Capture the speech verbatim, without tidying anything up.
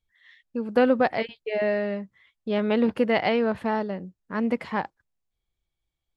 يفضلوا بقى ي... يعملوا كده. ايوه فعلا عندك حق.